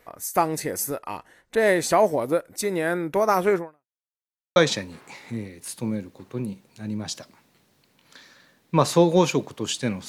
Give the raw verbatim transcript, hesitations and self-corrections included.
啊，桑切斯啊，这小伙子今年多大岁数呢？会社に、えー、勤めることになりました。まあ総合職としての